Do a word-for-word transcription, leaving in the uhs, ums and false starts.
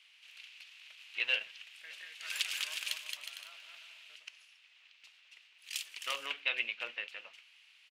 किधर सब लूट के अभी निकलते हैं, चलो।